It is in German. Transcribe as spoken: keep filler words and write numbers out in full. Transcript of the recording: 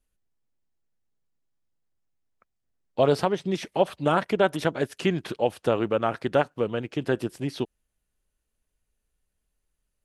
Oh, das habe ich nicht oft nachgedacht. Ich habe als Kind oft darüber nachgedacht, weil meine Kindheit jetzt nicht so